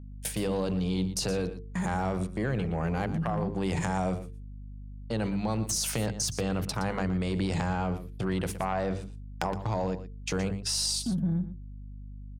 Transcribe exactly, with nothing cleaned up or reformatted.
feel a need to have beer anymore. And I probably have, in a month's span of time, I maybe have three to five alcoholic drinks mm-hmm.